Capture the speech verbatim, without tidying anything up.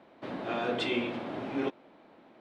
uh, to